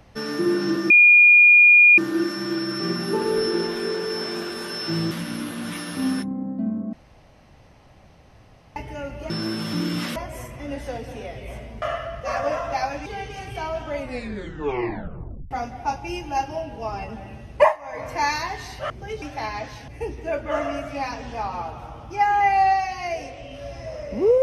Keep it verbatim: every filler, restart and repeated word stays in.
Echo guests and associates. That would, that would be celebrating from puppy level one for Tash, please be Tash, the Burmese cat dog. Yay! Woo!